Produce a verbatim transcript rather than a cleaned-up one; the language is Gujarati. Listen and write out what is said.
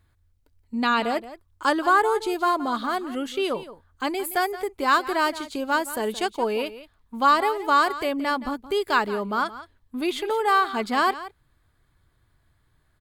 નારદ, અલ્વારો જેવા મહાન ઋષિઓ અને સંત ત્યાગરાજ જેવા સર્જકોએ વારંવાર તેમના ભક્તિ કાર્યોમાં વિષ્ણુના હજાર